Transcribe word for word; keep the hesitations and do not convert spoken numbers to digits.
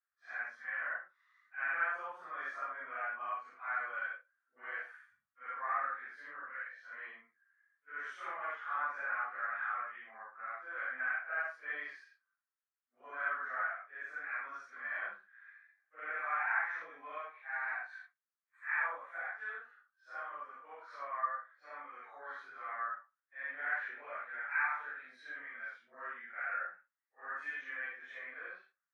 tense manner. And that's ultimately something that I'd love to pilot with the broader consumer base. I mean, there's so much content out there on how to be more productive. I mean, that, that space will never dry up. It's an endless demand. But if I actually look at how effective some of the books are, some of the courses are, and you actually look, you know, after consuming this, were you better? Or did you make the changes?